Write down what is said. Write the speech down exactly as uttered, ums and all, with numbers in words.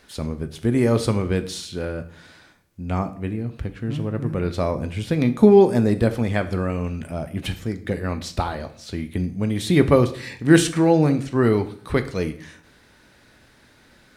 some of it's video, some of it's uh, not video, pictures mm-hmm. or whatever, but it's all interesting and cool. And they definitely have their own, uh, you've definitely got your own style. So you can, when you see a post, if you're scrolling through quickly,